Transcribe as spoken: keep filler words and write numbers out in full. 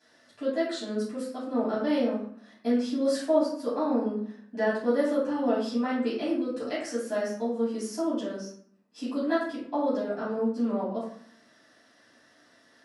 Protections proved of no avail, and he was forced to own that whatever power he might be able to exercise over his soldiers, he could not keep order among the mob of